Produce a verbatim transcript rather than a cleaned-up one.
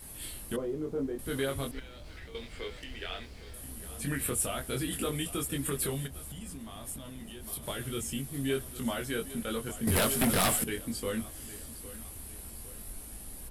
Ja, eh nur beim Wettbewerb hat mir vor vielen Jahren ziemlich versagt. Also ich glaube nicht, dass die Inflation mit diesen Maßnahmen jetzt so bald wieder sinken wird, zumal sie ja zum Teil auch erst im Herbst in Kraft treten sollen.